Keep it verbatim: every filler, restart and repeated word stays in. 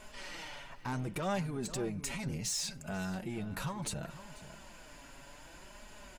And the guy who was doing tennis, uh, Ian Carter,